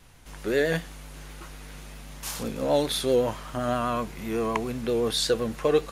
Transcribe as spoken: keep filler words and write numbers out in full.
We also have your Windows seven protocol.